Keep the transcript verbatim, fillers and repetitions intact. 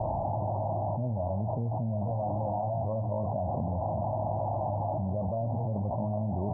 नहीं यार अभी तो इसमें जब आ गया बहुत बहुत आके देखा जब बात फिर बताऊँ